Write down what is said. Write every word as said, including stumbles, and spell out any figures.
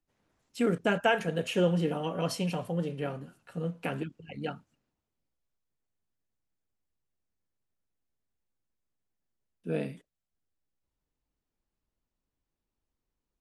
就是单单纯的吃东西，然后然后欣赏风景这样的，可能感觉不太一样。对，